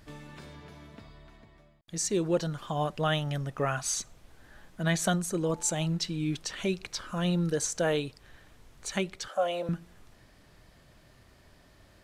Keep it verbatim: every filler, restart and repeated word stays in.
I see a wooden heart lying in the grass, and I sense the Lord saying to you, take time this day, take time